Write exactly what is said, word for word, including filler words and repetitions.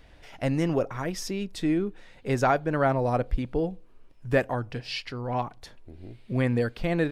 And then what I see too is I've been around a lot of people that are distraught mm-hmm. when their candidate